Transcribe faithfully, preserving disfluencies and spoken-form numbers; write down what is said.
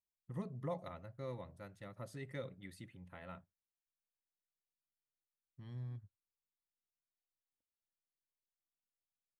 Roadblock 啊，那个网站叫它是一个游戏平台啦。嗯